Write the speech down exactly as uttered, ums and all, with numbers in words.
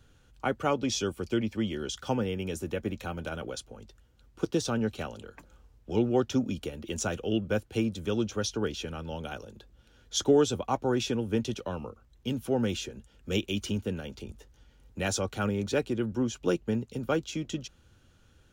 I proudly served for thirty-three years, culminating as the Deputy Commandant at West Point. Put this on your calendar. World War Two weekend inside Old Bethpage Village Restoration on Long Island. Scores of operational vintage armor. In formation, May eighteenth and nineteenth. Nassau County Executive Bruce Blakeman invites you to